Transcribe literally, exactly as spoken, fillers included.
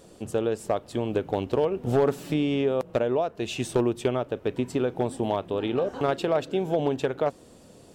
Înțeles, acțiuni de control, vor fi preluate și soluționate petițiile consumatorilor. În același timp vom încerca